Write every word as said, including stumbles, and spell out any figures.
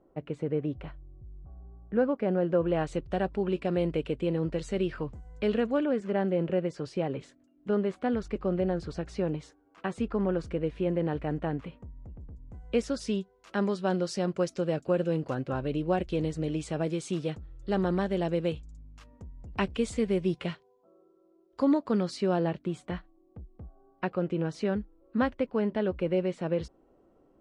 a que se dedica. Luego que Anuel AA aceptara públicamente que tiene un tercer hijo, el revuelo es grande en redes sociales, donde están los que condenan sus acciones, así como los que defienden al cantante. Eso sí, ambos bandos se han puesto de acuerdo en cuanto a averiguar quién es Melissa Vallecilla, la mamá de la bebé. ¿A qué se dedica? ¿Cómo conoció al artista? A continuación, Mac te cuenta lo que debes saber.